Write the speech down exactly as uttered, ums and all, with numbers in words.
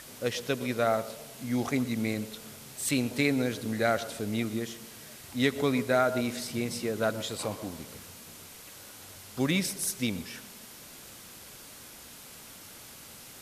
a estabilidade e o rendimento de centenas de milhares de famílias e a qualidade e eficiência da administração pública. Por isso decidimos